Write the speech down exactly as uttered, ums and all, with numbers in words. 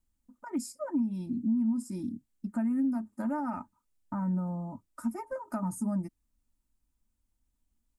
やっぱりシドニーにもし行かれるんだったら、あの、カフェ文化がすごいんです。